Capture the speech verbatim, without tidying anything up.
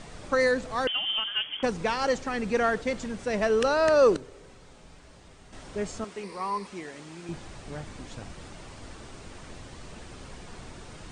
prayers are because God is trying to get our attention and say, hello, there's something wrong here and you need to correct yourself.